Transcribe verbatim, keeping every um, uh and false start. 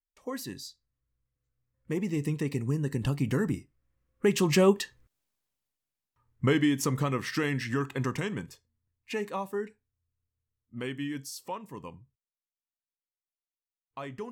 Horses. Maybe they think they can win the Kentucky Derby, Rachel joked. Maybe it's some kind of strange yurt entertainment, Jake offered. Maybe it's fun for them. I don't